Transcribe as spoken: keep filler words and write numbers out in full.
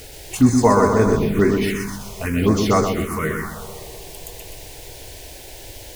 Too far ahead of the bridge, and no shots were fired.